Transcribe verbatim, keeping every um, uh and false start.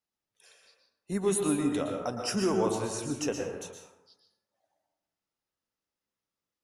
He was the leader and Tudor was his lieutenant.